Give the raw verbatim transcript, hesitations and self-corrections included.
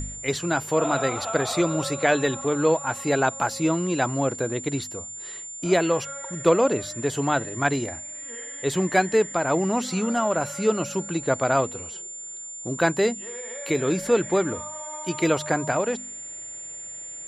Es una forma de expresión musical del pueblo hacia la pasión y la muerte de Cristo y a los dolores de su madre, María. Es un cante para unos y una oración o súplica para otros. Un cante que lo hizo el pueblo y que los cantaores